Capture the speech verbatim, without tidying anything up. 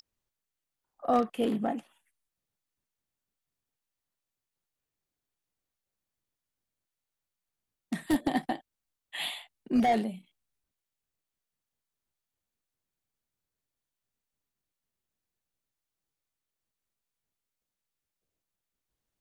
Ok, vale. Dale.